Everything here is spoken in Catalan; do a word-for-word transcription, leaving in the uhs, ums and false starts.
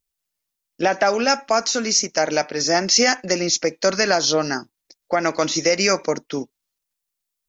La taula pot sol·licitar la presència de l'inspector de la zona, quan ho consideri oportú.